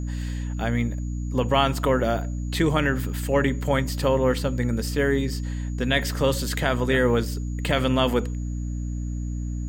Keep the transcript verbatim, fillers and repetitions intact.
I mean, LeBron scored uh, two hundred forty points total or something in the series. The next closest Cavalier was Kevin Love with